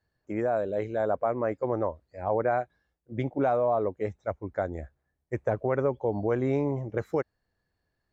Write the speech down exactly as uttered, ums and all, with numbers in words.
actividad de la isla de La Palma y, como no, ahora vinculado a lo que es Transvulcania. Este acuerdo con Vueling refuerza